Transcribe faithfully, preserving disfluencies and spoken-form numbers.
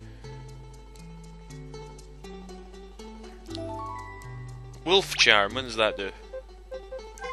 Wolf charm, what does that do?